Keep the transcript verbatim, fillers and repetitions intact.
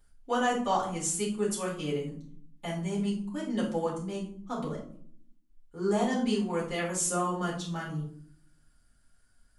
what I thought his secrets were hidden, and them he couldn't afford to make public. Let 'em be worth ever so much money.